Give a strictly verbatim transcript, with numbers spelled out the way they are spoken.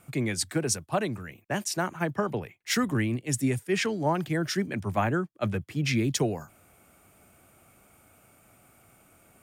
looking as good as a putting green. That's not hyperbole. TruGreen is the official lawn care treatment provider of the P G A Tour.